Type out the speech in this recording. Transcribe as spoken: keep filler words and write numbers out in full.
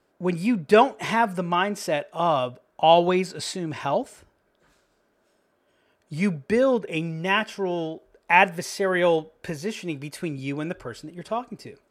when you don't have the mindset of always assume health, you build a natural adversarial positioning between you and the person that you're talking to.